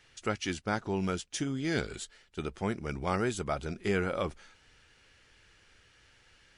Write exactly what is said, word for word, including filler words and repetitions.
stretches back almost two years, to the point when worries about an era of